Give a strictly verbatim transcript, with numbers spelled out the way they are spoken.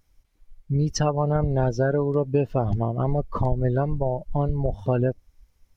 می توانم نظر او را بفهمم، اما کاملا با آن مخالف